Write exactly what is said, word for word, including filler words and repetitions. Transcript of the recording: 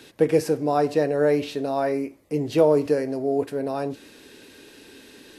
Because of my generation, I enjoy doing the water, and I